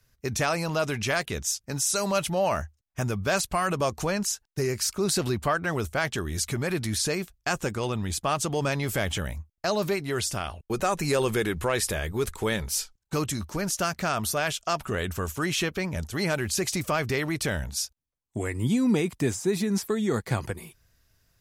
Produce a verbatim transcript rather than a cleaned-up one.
Italian leather jackets, and so much more. And the best part about Quince, they exclusively partner with factories committed to safe, ethical, and responsible manufacturing. Elevate your style without the elevated price tag with Quince. Go to quince.com slash upgrade for free shipping and three sixty-five day returns. When you make decisions for your company,